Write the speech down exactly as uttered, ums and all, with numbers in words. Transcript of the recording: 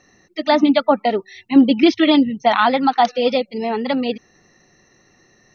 Fifth class నుంచి కొట్టారు. మేము డిగ్రీ స్టూడెంట్స్ సార్. ఆల్రెడీ మాకు ఆ స్టేజ్ అయిపోయింది. మేము అందరం